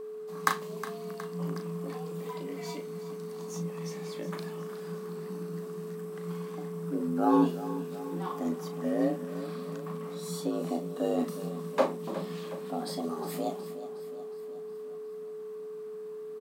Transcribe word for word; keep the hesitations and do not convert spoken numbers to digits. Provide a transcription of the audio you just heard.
Bon, un petit peu. Si je peux passer mon fil.